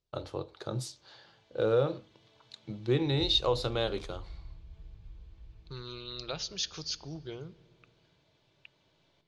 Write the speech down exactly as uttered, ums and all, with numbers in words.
antworten kannst. Äh, bin ich aus Amerika? Hm, lass mich kurz googeln.